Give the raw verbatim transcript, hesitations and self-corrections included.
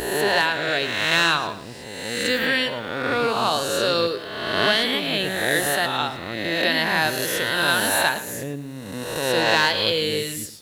that right now. Different protocols. So when Hanker said, you're going to have a certain amount of sets. So that is